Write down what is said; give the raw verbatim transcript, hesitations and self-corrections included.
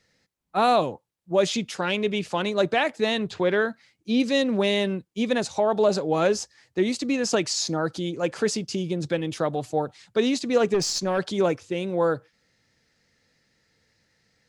oh, was she trying to be funny? Like back then, Twitter, even when, even as horrible as it was, there used to be this like snarky, like Chrissy Teigen's been in trouble for it, but it used to be like this snarky like thing where